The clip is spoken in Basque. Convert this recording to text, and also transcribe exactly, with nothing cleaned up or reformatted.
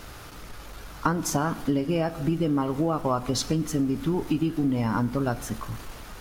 Antza, legeak bide malguagoak eskaintzen ditu hirigunea antolatzeko.